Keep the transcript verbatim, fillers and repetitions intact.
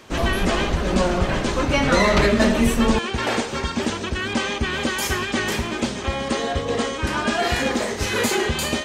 ¿Por qué no?